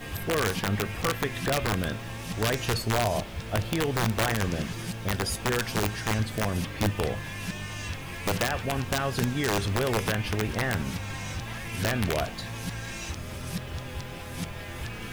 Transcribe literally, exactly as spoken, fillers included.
flourish under perfect government, righteous law, a healed environment, and a spiritually transformed people. But that one thousand years will eventually end. Then what?